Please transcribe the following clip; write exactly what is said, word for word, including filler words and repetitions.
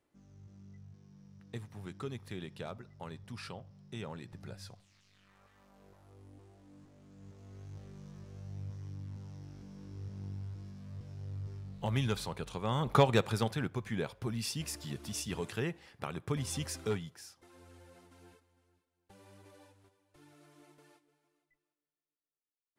Et vous pouvez connecter les câbles en les touchant et en les déplaçant. En mille neuf cent quatre-vingt-un, Korg a présenté le populaire Polysix qui est ici recréé par le Polysix E X.